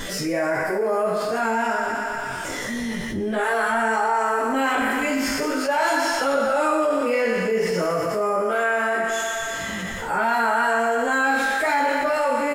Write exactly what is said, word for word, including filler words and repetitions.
Jak łosna na martwisku za stodołą jest wysoko nać, a nasz karbowy